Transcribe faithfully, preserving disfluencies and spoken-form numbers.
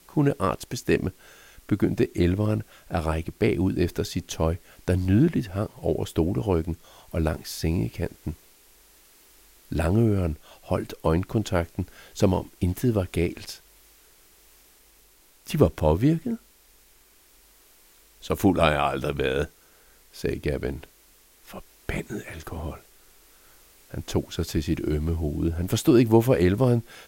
kunne artsbestemme, begyndte elveren at række bagud efter sit tøj, der nydeligt hang over stoleryggen og langs sengekanten. Langøren holdt øjenkontakten, som om intet var galt. De var påvirket. Så fuld har jeg aldrig været, sagde Gavin. Forbandet alkohol. Han tog sig til sit ømme hoved. Han forstod ikke, hvorfor elveren